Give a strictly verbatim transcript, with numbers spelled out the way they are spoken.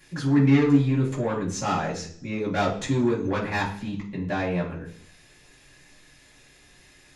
Eggs were nearly uniform in size, being about two and one half feet in diameter.